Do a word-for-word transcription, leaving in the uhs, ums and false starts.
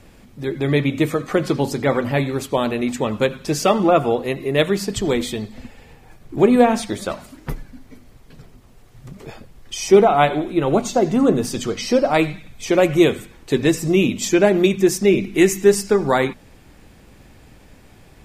there, there may be different principles that govern how you respond in each one. But to some level, in, in every situation, what do you ask yourself? Should I, you know, what should I do in this situation? Should I, should I give to this need? Should I meet this need? Is this the right